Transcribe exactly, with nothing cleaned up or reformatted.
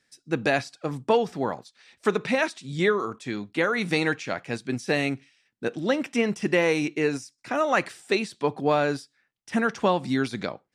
the best of both worlds. For the past year or two, Gary Vaynerchuk has been saying that LinkedIn today is kind of like Facebook was ten or twelve years ago.